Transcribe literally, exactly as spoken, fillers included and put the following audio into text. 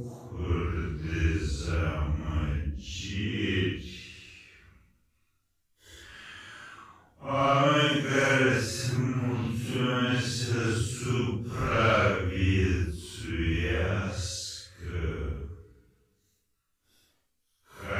Oameni care se mulțumesc să supraviețuiască.